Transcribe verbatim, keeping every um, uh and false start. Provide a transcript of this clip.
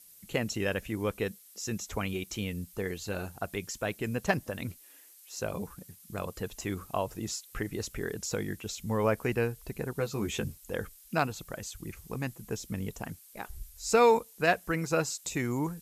can see that if you look at since twenty eighteen, there's a, a big spike in the tenth inning. So relative to all of these previous periods. So you're just more likely to, to get a resolution there. Not a surprise. We've lamented this many a time. Yeah. So that brings us to